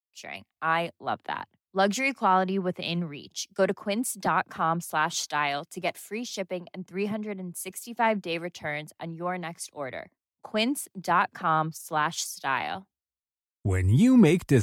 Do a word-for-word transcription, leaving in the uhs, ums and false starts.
I love that. Luxury quality within reach. Go to quince.com slash style to get free shipping and three sixty-five day returns on your next order. Quince.com slash style. When you make decisions,